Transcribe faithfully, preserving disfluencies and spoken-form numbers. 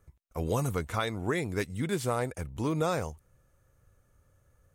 A one-of-a-kind ring that you design at Blue Nile.